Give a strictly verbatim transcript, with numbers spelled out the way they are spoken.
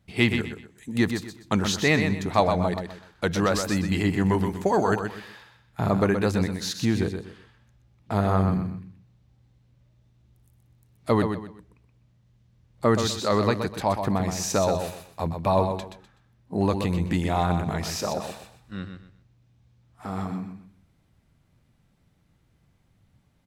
behavior, gives understanding to how I might address the behavior moving forward, uh, but it doesn't excuse it. Um, I would, I would just, I would like to talk to myself about looking beyond myself. Mm-hmm. Um,